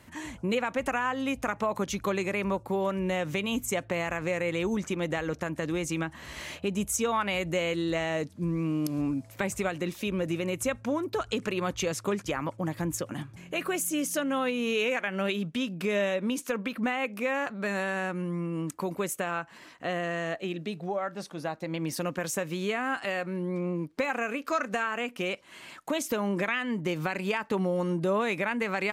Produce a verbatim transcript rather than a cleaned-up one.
Neva Petralli, tra poco ci collegheremo con Venezia per avere le ultime dall'ottantaduesima edizione del mm, Festival del Film di Venezia, appunto, e prima ci ascoltiamo una canzone. E questi sono i, erano i Big uh, mister Big Mag um, con questa uh, il Big Word, scusatemi, mi sono persa via, um, per ricordare che questo è un grande variato mondo e grande variato